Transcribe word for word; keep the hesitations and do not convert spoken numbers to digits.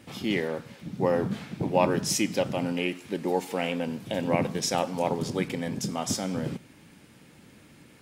here where the water had seeped up underneath the door frame and, and rotted this out, and water was leaking into my sunroom.